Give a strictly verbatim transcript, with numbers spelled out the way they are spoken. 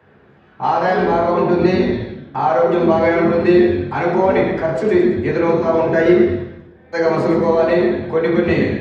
ఆదాయం బాగా ఉంటుంది, ఆరోగ్యం బాగా ఉంటుంది, అనుకోని ఖర్చులు ఎదురవుతూ ఉంటాయి. మసులుకోవాలి. కొన్ని కొన్ని